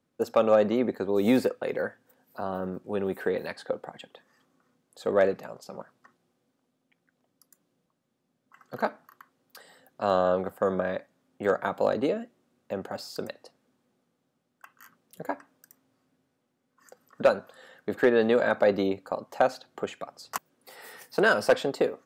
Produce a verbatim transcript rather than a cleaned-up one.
this bundle I D because we'll use it later um, when we create an Xcode project. So write it down somewhere. Okay. Um, confirm my your Apple I D and press submit. Okay. We're done. We've created a new app I D called test pushbots. So now section two.